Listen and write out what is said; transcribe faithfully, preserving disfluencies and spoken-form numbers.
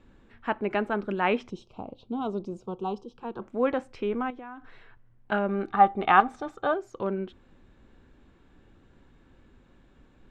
hat eine ganz andere Leichtigkeit. Ne? Also dieses Wort Leichtigkeit, obwohl das Thema ja ähm, halt ein ernstes ist und